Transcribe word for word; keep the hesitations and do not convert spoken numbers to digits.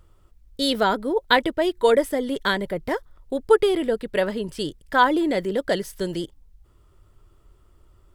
ఈ వాగు అటుపై కోడసళ్లి ఆనకట్ట, ఉప్పుటేఱులోకి ప్రవహించి కాళి నదిలో కలుస్తుంది.